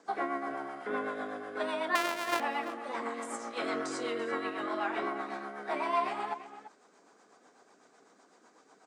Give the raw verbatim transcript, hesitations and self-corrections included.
Into your